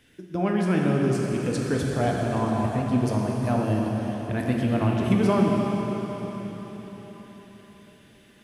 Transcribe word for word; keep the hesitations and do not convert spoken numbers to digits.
The only reason I know this is because Chris Pratt went on, I think he was on like Ellen, and I think he went on, he was on